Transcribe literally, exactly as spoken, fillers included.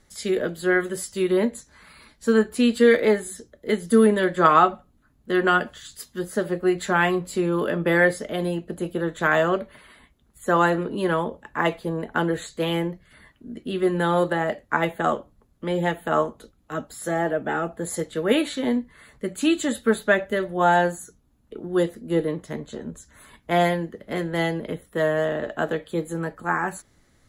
to observe the students. So the teacher is, is doing their job. They're not specifically trying to embarrass any particular child. So I'm, you know, I can understand, even though that I felt, may have felt upset about the situation, the teacher's perspective was with good intentions. And, and then if the other kids in the class